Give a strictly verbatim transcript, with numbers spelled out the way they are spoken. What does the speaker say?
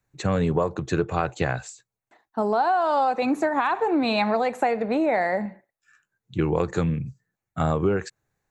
Tony, welcome to the podcast. Hello. Thanks for having me. I'm really excited to be here. You're welcome. Uh, we're